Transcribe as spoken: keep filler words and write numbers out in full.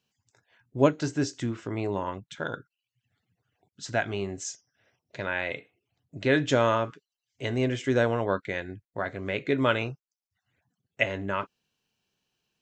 What does this do for me long term? So that means, can I get a job in the industry that I want to work in where I can make good money and not